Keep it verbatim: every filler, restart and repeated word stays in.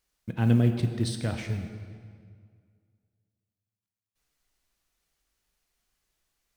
An animated discussion.